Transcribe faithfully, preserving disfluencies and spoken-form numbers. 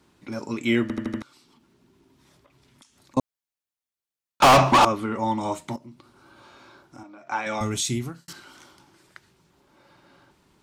little ear top have your on off button and an I R receiver.